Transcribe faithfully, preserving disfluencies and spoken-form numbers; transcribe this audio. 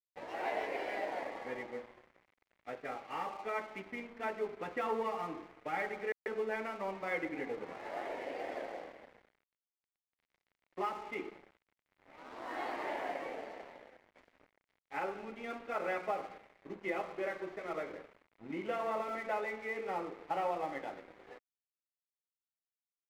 Very good. अच्छा, आपका tiffin का जो बचा हुआ अंक बायोडिग्रेडेबल है ना नॉन बायोडिग्रेडेबल है? प्लास्टिक, एल्युमिनियम का रैपर। रुकिए, अब मेरा क्वेश्चन अलग है, नीला वाला में डालेंगे ना हरा वाला में डालेंगे?